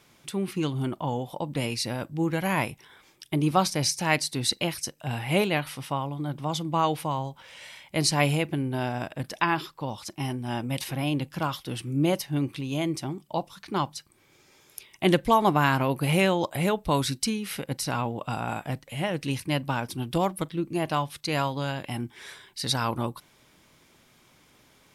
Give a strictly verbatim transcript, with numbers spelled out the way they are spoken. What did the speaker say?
Toen viel hun oog op deze boerderij. En die was destijds dus echt uh, heel erg vervallen. Het was een bouwval. En zij hebben uh, het aangekocht en uh, met vereende kracht, dus met hun cliënten, opgeknapt. En de plannen waren ook heel, heel positief. Het, zou, uh, het, hè, het ligt net buiten het dorp, wat Luc net al vertelde. En ze zouden ook